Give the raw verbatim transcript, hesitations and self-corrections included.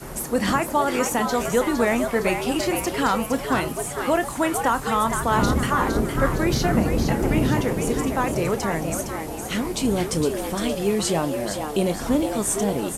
With high-quality essentials you'll be wearing for vacations to come with Quince. Go to quince.com slash pack for free shipping and three sixty-five day returns. How would you like to look five years younger? In a clinical study,